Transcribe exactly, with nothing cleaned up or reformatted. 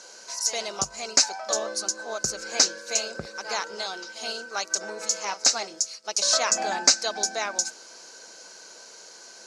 Spending my pennies for thoughts on quarts of Henny. Fame, I got none. Pain, like the movie, have plenty. Like a shotgun, double barrel.